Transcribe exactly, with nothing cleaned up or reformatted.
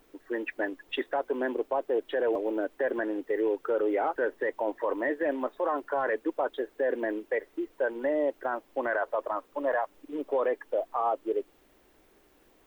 infringement și statul membru poate cere un termen în interiorul căruia să se conformeze în măsura în care după acest termen persistă netranspunerea sau transpunerea incorectă a directivei